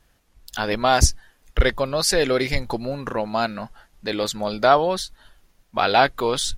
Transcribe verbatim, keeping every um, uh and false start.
Además, reconoce el origen común romano de los moldavos, valacos